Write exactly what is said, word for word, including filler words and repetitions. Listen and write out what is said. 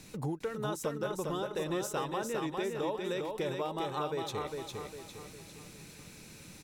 ઘૂંટણના સંદર્ભમાં તેને સામાન્ય રીતે ડોગલેગ કહેવામાં આવે છે.